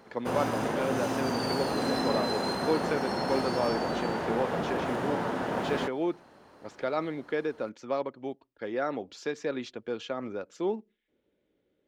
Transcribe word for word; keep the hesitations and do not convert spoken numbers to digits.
כמובן, אני אומר את זה, הצוות מכירות צריך פה לעבוד. כל צוות, כל דבר, אנשי מכירות, אנשי שיווק, אנשי שירות, השכלה ממוקדת על צוואר בקבוק קיים, אובססיה להשתפר שם, זה עצור.